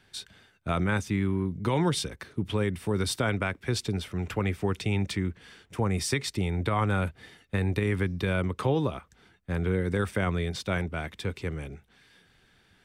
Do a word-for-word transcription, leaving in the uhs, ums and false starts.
Uh, Matthew Gomersick, who played for the Steinbach Pistons from twenty fourteen to twenty sixteen. Donna and David uh, McCullough and their, their family in Steinbach took him in.